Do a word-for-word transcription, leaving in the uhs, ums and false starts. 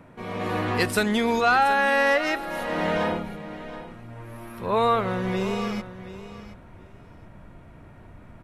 It's a new life for me.